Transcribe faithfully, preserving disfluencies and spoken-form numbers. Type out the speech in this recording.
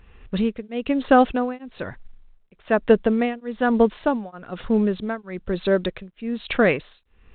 but he could make himself no answer, except that the man resembled someone of whom his memory preserved a confused trace,